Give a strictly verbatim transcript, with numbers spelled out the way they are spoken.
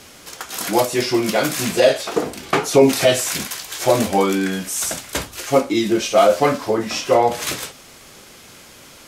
Du hast hier schon ein ganzes Set zum Testen. Von Holz, von Edelstahl, von Kunststoff.